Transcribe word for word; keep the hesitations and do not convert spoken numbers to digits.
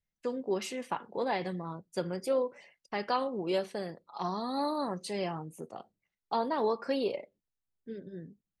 中国是反过来的吗？怎么就才刚五月份？哦，这样子的。哦，那我可以，嗯嗯。